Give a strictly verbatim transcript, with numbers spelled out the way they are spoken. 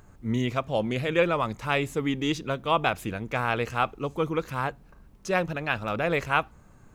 มีครับผมมีให้เลือกระหว่างไทยสวีดิชแล้วก็แบบศรีลังกาเลยครับรบกวนคุณลูกค้าแจ้งพนักงานของเราได้เลยครับ